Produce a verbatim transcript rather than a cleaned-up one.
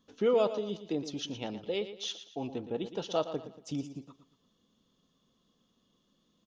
Befürworte ich den zwischen Herrn Brejc und dem Berichterstatter gezielten